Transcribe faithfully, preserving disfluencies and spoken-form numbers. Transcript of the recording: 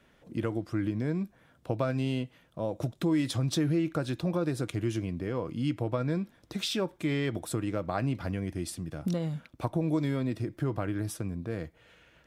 이라고 불리는 법안이 어, 국토위 전체 회의까지 통과돼서 계류 중인데요. 이 법안은 택시업계의 목소리가 많이 반영이 돼 있습니다. 네. 박홍근 의원이 대표 발의를 했었는데